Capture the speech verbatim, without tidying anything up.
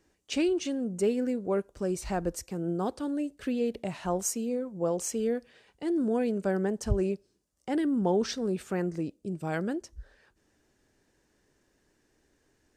Change in daily workplace habits can not only create a healthier, wealthier, and more environmentally and emotionally friendly environment,